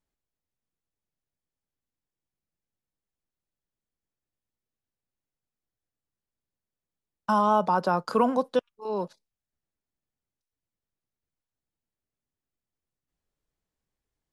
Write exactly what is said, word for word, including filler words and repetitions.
아, 맞아. 그런 것들도,